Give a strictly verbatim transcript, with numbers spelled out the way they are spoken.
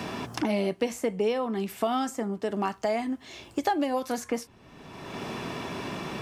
é, percebeu na infância, no útero materno, e também outras questões.